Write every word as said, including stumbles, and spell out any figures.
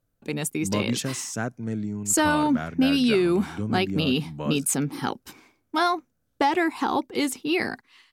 happiness these days. So maybe you, like me, need some help. Well, BetterHelp is here.